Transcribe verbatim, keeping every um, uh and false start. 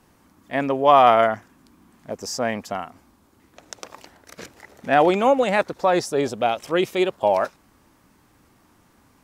and the wire at the same time. Now we normally have to place these about three feet apart.